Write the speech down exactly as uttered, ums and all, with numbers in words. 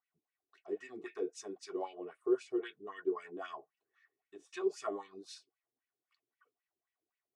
I didn't get that sense at all when I first heard it, nor do I now. It still sounds